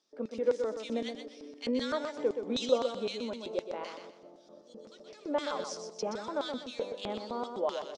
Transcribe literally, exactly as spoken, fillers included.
computer for a few minutes and not have to re-log in when you get back. Put your mouse down onto the analog wire